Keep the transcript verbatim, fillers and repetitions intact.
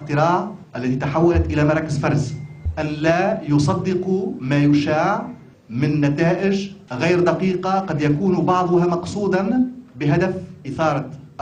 الاختراع التي تحولت إلى مراكز فرز أن لا يصدقوا ما يشاع من نتائج غير دقيقة قد يكون بعضها مقصودا بهدف إثارة